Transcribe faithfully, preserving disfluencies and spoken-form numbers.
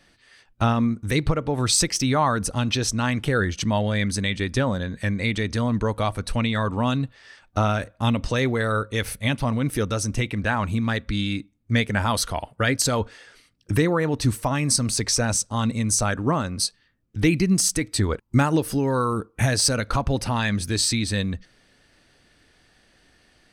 Um, they put up over sixty yards on just nine carries, Jamal Williams and A J Dillon. And, and A J Dillon broke off a twenty-yard run uh, on a play where if Antoine Winfield doesn't take him down, he might be making a house call, right? So they were able to find some success on inside runs. They didn't stick to it. Matt LaFleur has said a couple times this season,